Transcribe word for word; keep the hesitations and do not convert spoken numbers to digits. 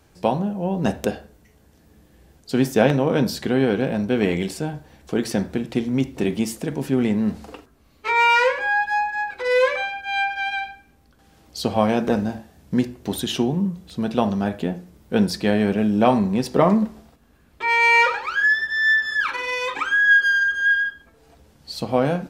spannet og nettet. Så hvis jeg nå ønsker å gjøre en bevegelse, for eksempel til midtregistret på fiolinen, så har jeg denne midtposisjonen som et landemerke. Ønsker jeg å gjøre lange sprang, så har jeg